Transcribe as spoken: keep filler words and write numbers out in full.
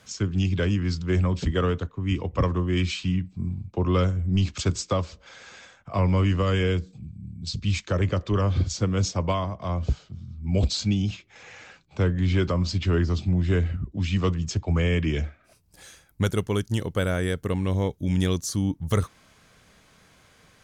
se v nich dají vyzdvihnout. Figaro je takový opravdovější, podle mých představ. Almaviva je spíš karikatura Seme Saba a mocných, takže tam si člověk zase může užívat více komédie. Metropolitní opera je pro mnoho umělců vrch